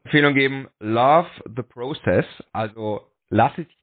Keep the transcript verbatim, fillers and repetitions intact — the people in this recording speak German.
Empfehlung geben, love the process, also lass es